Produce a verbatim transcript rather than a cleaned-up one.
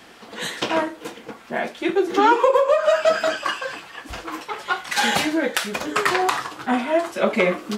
Alright, Cupid's bow. Did you give her a Cupid's bow? I have to. Okay.